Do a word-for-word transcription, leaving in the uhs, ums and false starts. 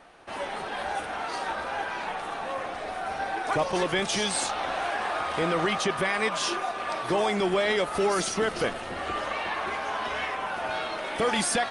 Couple of inches in the reach advantage, going the way of Forrest Griffin. thirty seconds.